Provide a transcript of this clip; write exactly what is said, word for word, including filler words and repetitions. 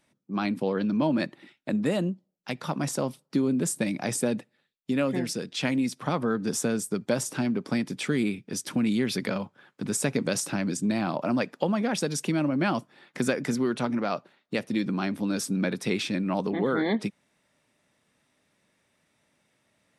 mindful or in the moment. And then I caught myself doing this thing. I said, you know, there's a Chinese proverb that says the best time to plant a tree is twenty years ago, but the second best time is now. And I'm like, oh my gosh, that just came out of my mouth. Cause I, cause we were talking about, you have to do the mindfulness and the meditation and all the mm-hmm. work to